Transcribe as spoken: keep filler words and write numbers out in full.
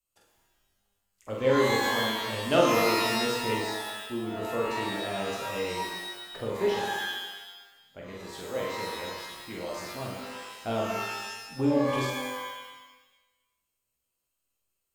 a variable term and a number, which in this case we would refer to as a coefficient. If I get this to erase, so that's you lost this money. Um, we will just